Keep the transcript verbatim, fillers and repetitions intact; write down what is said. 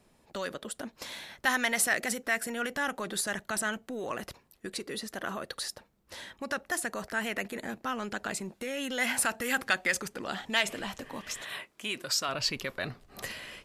toivotusta. Tähän mennessä käsittääkseni oli tarkoitus saada kasaan puolet yksityisestä rahoituksesta. Mutta tässä kohtaa heitänkin pallon takaisin teille. Saatte jatkaa keskustelua näistä lähtökohdista. Kiitos Saara Sikiöpen.